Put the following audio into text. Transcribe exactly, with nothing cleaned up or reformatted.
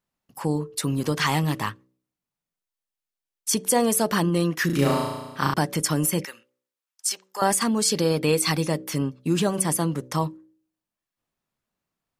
고 종류도 다양하다. 직장에서 받는 급여, 아파트 전세금, 집과 사무실의 내 자리 같은 유형 자산부터